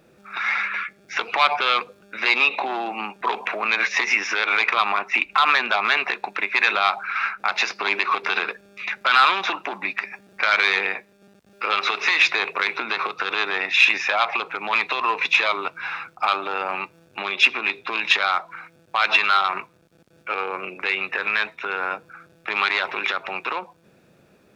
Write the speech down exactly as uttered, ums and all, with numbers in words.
să poată veni cu propuneri, sesizări, reclamații, amendamente cu privire la acest proiect de hotărâre. În anunțul public care însoțește proiectul de hotărâre și se află pe monitorul oficial al municipiului Tulcea, pagina de internet primăria tulcea punct ro,